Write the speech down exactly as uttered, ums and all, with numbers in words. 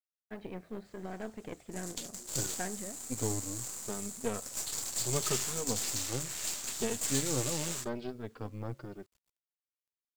Bence influencerlardan pek etkilenmiyor. Evet. Bence. Doğru. Ben ya buna katılıyorum aslında. Ya etkileniyorlar ama bence de kadından kaynaklı.